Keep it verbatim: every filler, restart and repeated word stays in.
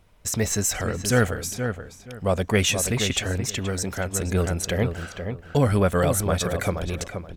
dismisses her observers. Rather graciously, she turns to Rosencrantz and Guildenstern, or whoever else might have accompanied them.